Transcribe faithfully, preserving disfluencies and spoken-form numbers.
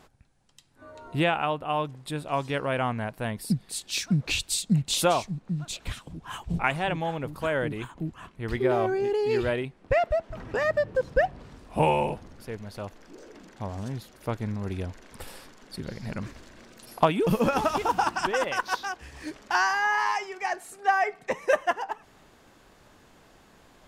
Yeah, I'll I'll just I'll get right on that. Thanks. So, I had a moment of clarity. Here we go. You ready? Oh, saved myself. Hold on, let me just fucking where'd he go? Let's see if I can hit him. Oh, you fucking bitch! Ah, you got sniped.